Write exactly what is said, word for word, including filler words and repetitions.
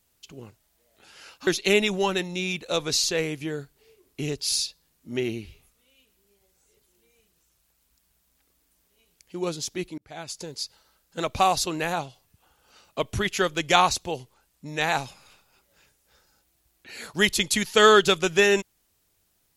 one. If there's anyone in need of a Savior, it's me. He wasn't speaking past tense. An apostle now. A preacher of the gospel now. Reaching two-thirds of the then